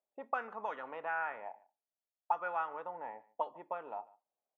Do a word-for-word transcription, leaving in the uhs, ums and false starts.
พี่เปิ้ลเขาบอกยังไม่ได้อะเอาไปวางไว้ตรงไหนโต๊ะพี่เปิ้ลเหรอ